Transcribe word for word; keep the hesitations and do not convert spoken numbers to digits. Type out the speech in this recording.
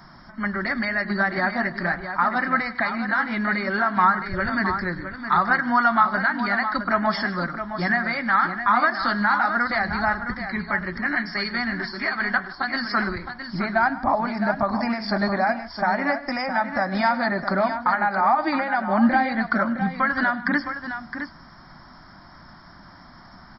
மேலதிகாரியாக இருக்கிறார். அவருடைய கையில் தான் என்னுடைய எல்லா மார்க்குகளும் இருக்கிறது. அவர் மூலமாக தான் எனக்கு ப்ரமோஷன் வரும். எனவே நான் அவர் சொன்னால் அவருடைய அதிகாரத்துக்கு கீழ்பட்டிருக்கிறேன், நான் செய்வேன் என்று சொல்லி அவரிடம் பதில் சொல்லுவேன். இதைதான் பவுல் இந்த பகுதியிலே சொல்லுகிறார். சரீரத்திலே நாம் தனியாக இருக்கிறோம், ஆனால் ஆவியிலே நாம் ஒன்றாய் இருக்கிறோம். இப்பொழுது நாம் கிறிஸ்து